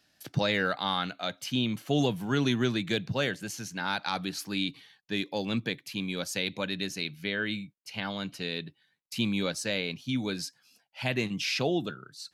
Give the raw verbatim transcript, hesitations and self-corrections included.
player on a team full of really, really good players. This is not obviously the Olympic Team U S A, but it is a very talented Team U S A. And he was head and shoulders